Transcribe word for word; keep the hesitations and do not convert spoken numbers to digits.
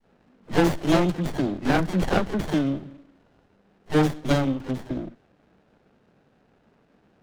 verse one to two. Matthew chapter two, verse one to two.